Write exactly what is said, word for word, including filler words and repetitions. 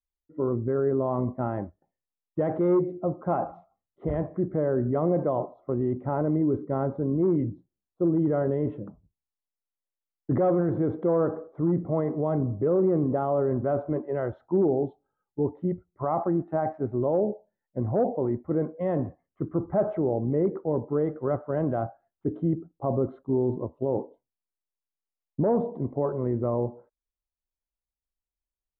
for a very long time. Decades of cuts can't prepare young adults for the economy Wisconsin needs to lead our nation. The governor's historic three point one billion dollars investment in our schools will keep property taxes low and hopefully put an end to perpetual make or break referenda to keep public schools afloat. Most importantly, though,